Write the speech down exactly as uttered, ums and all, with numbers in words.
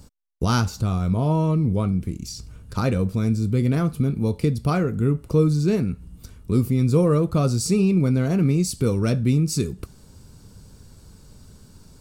Last time on One Piece. Kaido plans his big announcement while Kid's pirate group closes in. Luffy and Zoro cause a scene when their enemies spill red bean soup.